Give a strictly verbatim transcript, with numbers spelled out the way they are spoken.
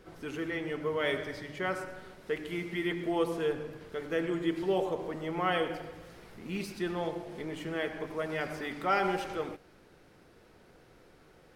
К сожалению, бывает и сейчас такие перекосы, когда люди плохо понимают истину и начинают поклоняться и камешкам.